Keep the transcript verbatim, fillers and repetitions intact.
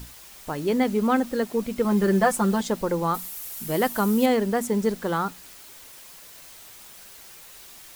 பையனை விமானத்துல கூட்டிட்டு வந்திருந்தா சந்தோஷப்படுவான். விலை கம்மியா இருந்தா செஞ்சிருக்கலாம்.